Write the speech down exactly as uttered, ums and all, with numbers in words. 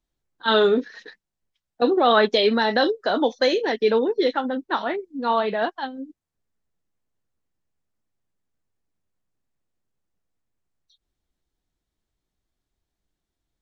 Ừ, đúng rồi, chị mà đứng cỡ một tiếng là chị đuối, chị không đứng nổi, ngồi đỡ hơn.